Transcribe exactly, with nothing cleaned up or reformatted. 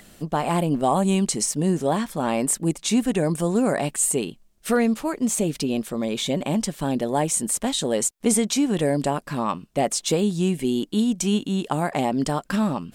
by adding volume to smooth laugh lines with Juvederm Volure X C. For important safety information and to find a licensed specialist, visit Juvederm dot com. That's J U V E D E R M dot com.